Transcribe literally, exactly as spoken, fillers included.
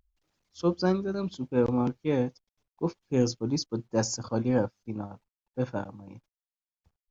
صبح زنگ زدم سوپرمارکت، گفت پرسپولیس با دست خالی رفت فینال. بفرمایین.